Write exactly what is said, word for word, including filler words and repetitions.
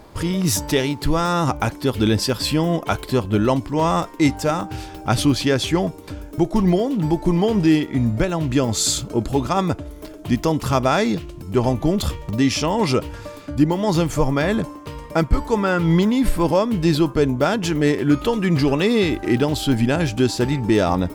Prise, territoire, acteurs de l'insertion, acteurs de l'emploi, État, associations, beaucoup de monde, beaucoup de monde et une belle ambiance au programme, des temps de travail, de rencontres, d'échanges, des moments informels, un peu comme un mini-forum des Open Badges, mais le temps d'une journée et dans ce village de Salines-Béarn.